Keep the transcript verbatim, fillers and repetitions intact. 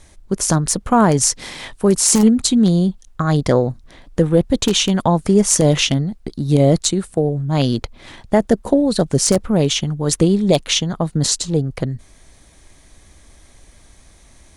with some surprise, for it seemed to me idle, the repetition of the assertion heretofore made, that the cause of the separation was the election of Mister Lincoln.